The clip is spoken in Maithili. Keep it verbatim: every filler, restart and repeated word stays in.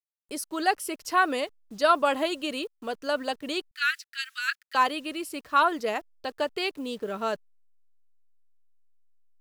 स्कूलक शिक्षामे जँ बढ़ईगिरी मतलब लकड़ीक काज करबाक कारीगरी सिखाओल जाय तँ कतेक नीक रहत।